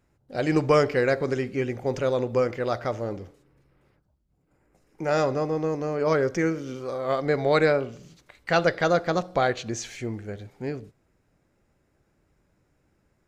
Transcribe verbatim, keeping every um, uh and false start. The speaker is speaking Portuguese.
Ali no bunker, né? Quando ele, ele encontra ela no bunker lá cavando. Não, não, não, não, não. Olha, eu tenho a memória. Cada, cada, cada parte desse filme, velho. Meu